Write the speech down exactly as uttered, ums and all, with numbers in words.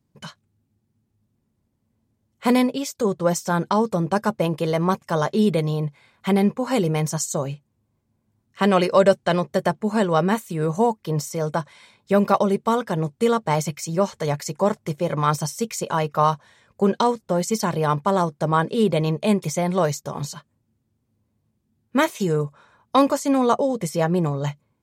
Hänen istuutuessaan auton takapenkille matkalla Edeniin hänen puhelimensa soi. Hän oli odottanut tätä puhelua Matthew Hawkinsilta, jonka oli palkannut tilapäiseksi johtajaksi korttifirmaansa siksi aikaa, kun auttoi sisariaan palauttamaan Edenin entiseen loistoonsa. Matthew, onko sinulla uutisia minulle?